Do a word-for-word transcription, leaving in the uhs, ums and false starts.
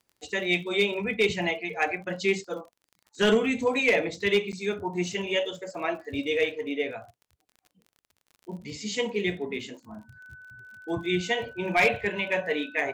Mister A को ये invitation है कि आगे परचेज करो। जरूरी थोड़ी है मिस्टर ए किसी का कोटेशन लिया तो उसका सामान खरीदेगा ही खरीदेगा, वो डिसीजन के लिए कोटेशन सामान कोटेशन इनवाइट करने का तरीका है